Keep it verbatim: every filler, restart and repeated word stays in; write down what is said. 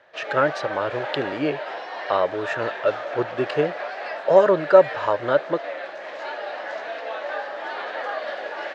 वर्षगांठ समारोह के लिए आभूषण अद्भुत दिखे और उनका भावनात्मक